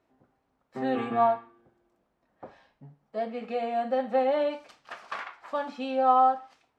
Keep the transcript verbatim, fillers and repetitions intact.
für immer. Denn wir gehen den Weg von hier